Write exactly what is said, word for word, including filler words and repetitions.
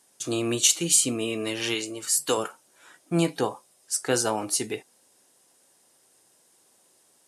Мечты семейной жизни вздор. Не то, сказал он себе.